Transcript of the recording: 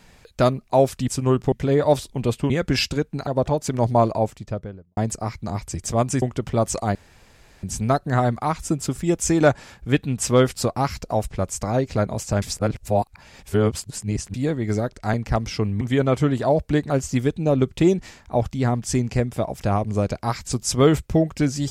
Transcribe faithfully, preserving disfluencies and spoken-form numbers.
dann auf die zu null Playoffs und das Turnier bestritten, aber trotzdem nochmal auf die Tabelle. eins Komma achtundachtzig, zwanzig Punkte Platz eins. Nackenheim achtzehn zu vier Zähler, Witten zwölf zu acht auf Platz drei, Klein-Ostheim vor fürs nächsten Vier, wie gesagt, ein Kampf schon. Und wir natürlich auch blicken als die Wittener Lübten, auch die haben zehn Kämpfe auf der Habenseite, acht zu zwölf Punkte, sich